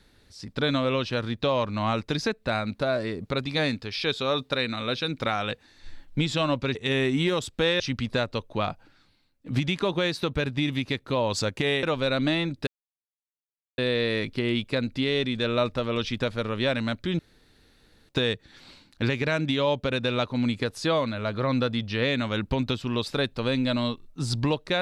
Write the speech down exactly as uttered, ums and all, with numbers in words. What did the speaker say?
Sì, treno veloce al ritorno, altri settanta, e praticamente sceso dal treno alla centrale mi sono pre- eh, io spero precipitato qua. Vi dico questo per dirvi che cosa, che ero veramente eh, che i cantieri dell'alta velocità ferroviaria, ma più le grandi opere della comunicazione, la Gronda di Genova, il ponte sullo Stretto, vengano sbloccati